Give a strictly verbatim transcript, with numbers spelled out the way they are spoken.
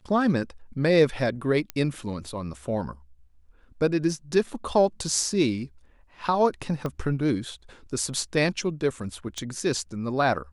Climate may have had great influence on the former, but it is difficult to see how it can have produced the substantial difference which exists in the latter.